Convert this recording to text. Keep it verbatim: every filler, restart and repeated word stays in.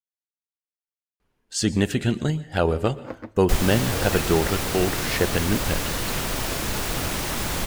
Significantly, however, both men have a daughter called Shepenupet.